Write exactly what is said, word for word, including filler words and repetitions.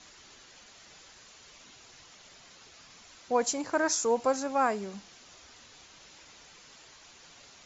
очень хорошо поживаю